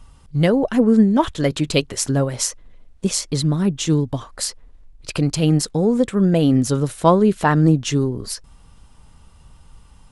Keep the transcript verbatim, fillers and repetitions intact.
No, I will not let you take this, Lois. This is my jewel box. It contains all that remains of the Folly family jewels.